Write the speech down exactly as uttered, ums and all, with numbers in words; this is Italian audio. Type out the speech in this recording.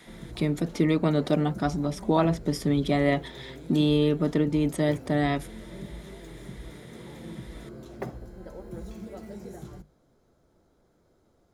Che infatti lui quando torna a casa da scuola spesso mi chiede di poter utilizzare il telefono.